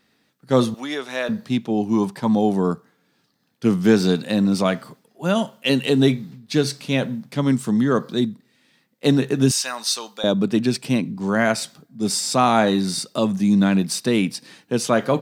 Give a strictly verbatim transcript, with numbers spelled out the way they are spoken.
Because we have had people who have come over to visit and is like, well, and, and they just can't, coming from Europe, they, and this sounds so bad, but they just can't grasp the size of the United States. It's like, okay,